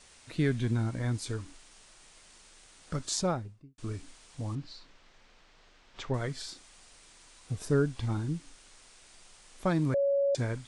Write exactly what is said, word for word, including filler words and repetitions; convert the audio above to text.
Yukio did not answer, but sighed deeply once, twice, a third time. Finally said,